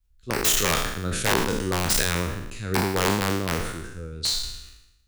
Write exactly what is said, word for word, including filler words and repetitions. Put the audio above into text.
Clock struck, and I felt that the last hour had carried away my life with hers.